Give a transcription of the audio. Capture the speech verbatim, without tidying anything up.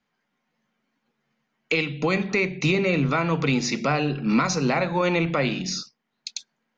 El puente tiene el vano principal más largo en el país.